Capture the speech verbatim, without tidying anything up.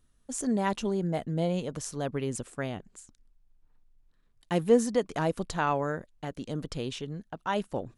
Nelson naturally met many of the celebrities of France. I visited the Eiffel Tower at the invitation of Eiffel.